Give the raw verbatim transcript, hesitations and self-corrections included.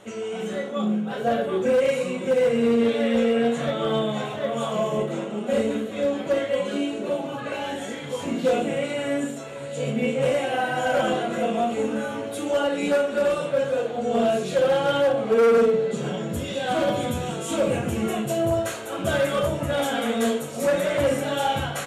I love you, baby. Oh, come on, make me feel better. You go my guys, stick your hands in the air. Come on, to all your love, baby, watch out. So, I'm my own now.